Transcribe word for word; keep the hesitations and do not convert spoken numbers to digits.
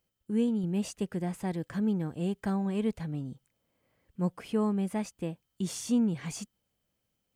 上に召してくださる神の栄冠を得るために、目標を目指して一心に走って、